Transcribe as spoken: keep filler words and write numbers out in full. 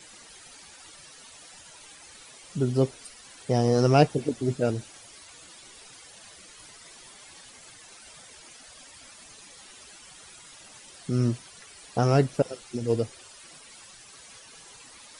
بالظبط. يعني انا معاك في الحته دي فعلا. امم. انا معاك فعلا في الموضوع ده.